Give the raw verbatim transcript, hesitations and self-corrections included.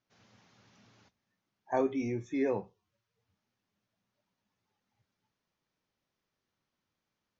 How do you feel?